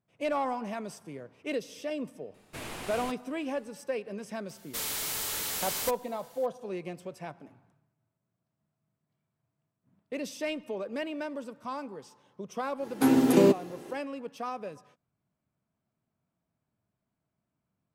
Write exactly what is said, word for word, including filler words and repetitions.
in our own hemisphere. It is shameful that only three heads of state in this hemisphere have spoken out forcefully against what's happening. It is shameful that many members of Congress who traveled to Venezuela and were friendly with Chavez